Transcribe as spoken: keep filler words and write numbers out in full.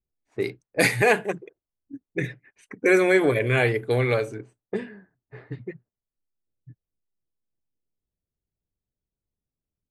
Sí. Es que tú eres muy buena, oye, ¿cómo lo haces?